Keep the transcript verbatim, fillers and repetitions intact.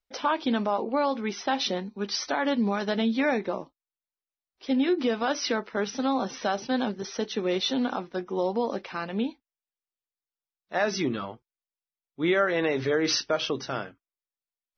talking about world recession, which started more than a year ago. Can you give us your personal assessment of the situation of the global economy? As you know, we are in a very special time.